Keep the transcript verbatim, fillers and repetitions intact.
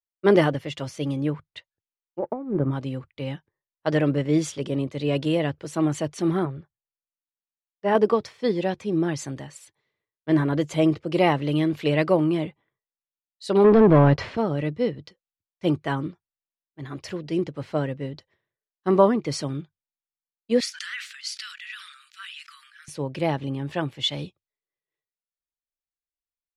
Men det hade förstås ingen gjort. Och om de hade gjort det, hade de bevisligen inte reagerat på samma sätt som han. Det hade gått fyra timmar sedan dess, men han hade tänkt på grävlingen flera gånger. Som om den var ett förebud, tänkte han. Men han trodde inte på förebud. Han var inte sån. Just därför störde det honom varje gång han såg grävlingen framför sig.